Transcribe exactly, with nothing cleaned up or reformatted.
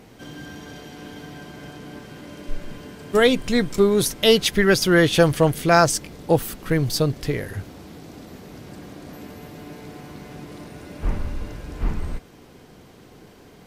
Greatly boost H P restoration from Flask of Crimson Tear.